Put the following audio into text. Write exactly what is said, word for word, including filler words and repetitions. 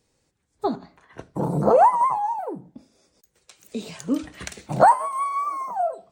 Oh. Ikaw?